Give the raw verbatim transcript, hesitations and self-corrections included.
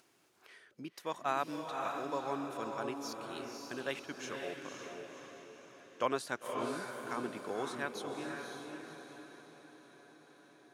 Mittwochabend war Oberon von Branitzky, eine recht hübsche Oper. Donnerstag früh kamen die Großherzogin